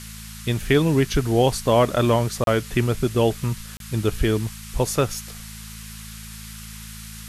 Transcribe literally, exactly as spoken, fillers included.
In film, Richard Waugh starred alongside Timothy Dalton in the film Possessed.